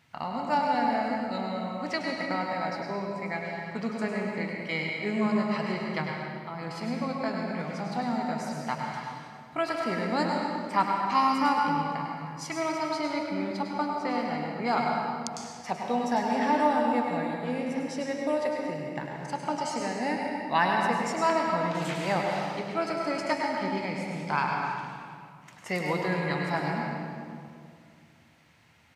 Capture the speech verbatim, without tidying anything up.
어 혼자서는 어 흐지부지가 돼 가지고 제가 구독자님들께 응원을 받을 겸 어 열심히 해 보겠다는 의미로 영상 촬영하게 되었습니다. 프로젝트 이름은 잡파삼입니다. 십일월 삼십일 금요일 첫 번째 날이고요. 잡동사니 하루 한 개 벌기 삼십 일 프로젝트입니다. 첫 번째 시간은 와인색 치마를 벌기인데요. 이 프로젝트를 시작한 계기가 있습니다. 제 모든 영상은